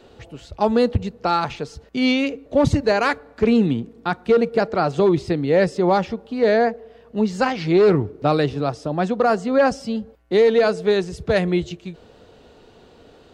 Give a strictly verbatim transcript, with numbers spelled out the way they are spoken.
aumento de taxas e considerar crime aquele que atrasou o I C M S, eu acho que é um exagero da legislação, mas o Brasil é assim. Ele às vezes permite que